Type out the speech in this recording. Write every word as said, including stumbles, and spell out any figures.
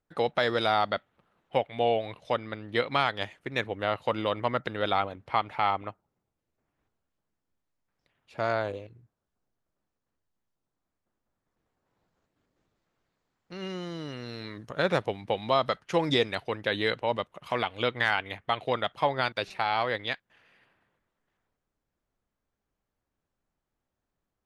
ถ้าเกิดว่าไปเวลาแบบหกโมงคนมันเยอะมากไงฟิตเนสผมจะคนล้นเพราะมันเป็นเวลาเหมือนพามไทม์เนาะใช่อืมเอ้ยแต่ผมผมว่าแบบช่วงเย็นเนี่ยคนจะเยอะเพราะว่าแบบเขาหลังเลิกงานไงบางคนแบบเข้างานแต่เช้าอย่างเงี้ย